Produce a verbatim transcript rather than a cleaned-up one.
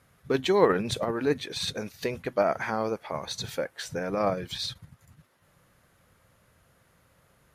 Bajorans are religious and think about how the past affects their lives.